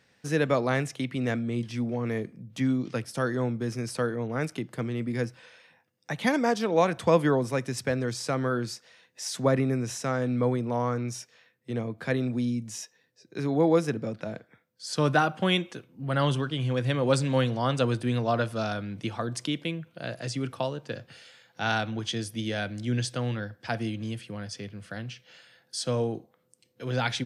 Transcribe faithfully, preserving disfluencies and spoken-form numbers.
is it about landscaping that made you want to do, like, start your own business, start your own landscape company? Because I can't imagine a lot of twelve-year-olds like to spend their summers sweating in the sun, mowing lawns, you know, cutting weeds. What was it about that? So at that point, when I was working with him, it wasn't mowing lawns. I was doing a lot of um, the hardscaping, uh, as you would call it, uh, um, which is the um, unistone or pavé uni, if you want to say it in French. So it was actually